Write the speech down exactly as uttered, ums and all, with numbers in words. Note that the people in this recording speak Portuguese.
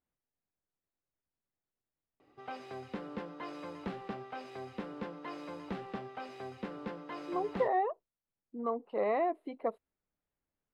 Não quer, não quer, fica